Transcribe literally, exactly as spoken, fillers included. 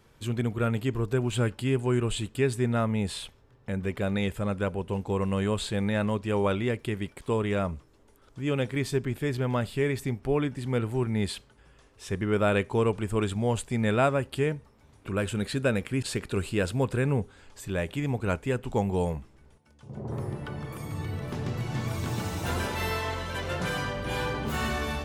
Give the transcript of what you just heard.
Ζουν την Ουκρανική πρωτεύουσα Κίεβο οι ρωσικές δυνάμεις. έντεκα νέοι θάνατοι από τον κορονοϊό σε Νέα Νότια Ουαλία και Βικτόρια. Δύο νεκροί σε επιθέσεις με μαχαίρι στην πόλη της Μελβούρνης. Σε επίπεδα ρεκόρ ο πληθωρισμός στην Ελλάδα και τουλάχιστον εξήντα νεκροί σε εκτροχιασμό τρένου στη Λαϊκή Δημοκρατία του Κονγκό.